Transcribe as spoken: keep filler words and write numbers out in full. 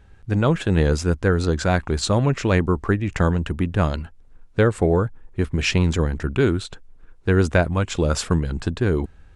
The notion is that there is exactly so much labor predetermined to be done. Therefore, if machines are introduced, there is that much less for men to do.